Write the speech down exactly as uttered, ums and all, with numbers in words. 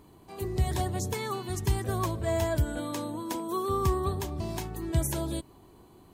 E me revestiu o vestido belo.